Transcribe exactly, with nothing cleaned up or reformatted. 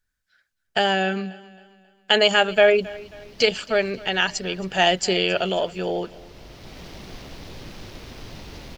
Um, and they have a very different anatomy compared to a lot of your